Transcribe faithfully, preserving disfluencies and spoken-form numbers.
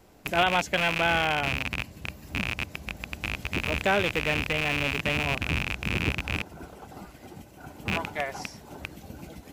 Kita lamaskan abang. Buat kali kegantengannya di tengok. Prokes.